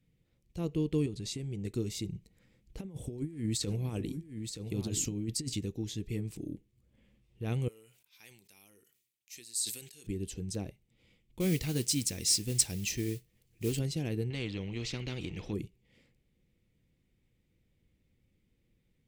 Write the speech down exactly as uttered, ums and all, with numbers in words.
大多都有着鲜明的个性，他们活跃于神话里，有着属于自己的故事篇幅。然而，海姆达尔却是十分特别的存在。关于他的记载十分残缺，流传下来的内容又相当隐晦。